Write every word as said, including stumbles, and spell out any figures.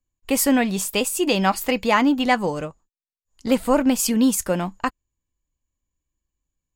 che sono gli stessi dei nostri piani di lavoro. Le forme si uniscono,